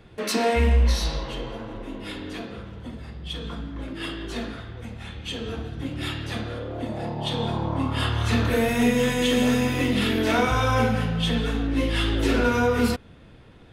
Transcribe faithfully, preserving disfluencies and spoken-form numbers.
Takes